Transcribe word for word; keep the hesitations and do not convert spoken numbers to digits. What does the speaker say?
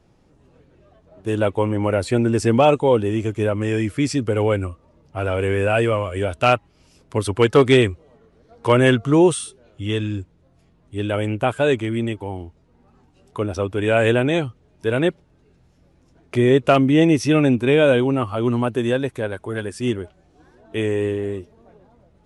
de la conmemoración del desembarco. Le dije que era medio difícil, pero bueno, a la brevedad iba, iba a estar. Por supuesto que con el plus y, el, y la ventaja de que vine con, con las autoridades de la, NEO, de la N E P, que también hicieron entrega de algunos, algunos materiales que a la escuela le sirven. Eh,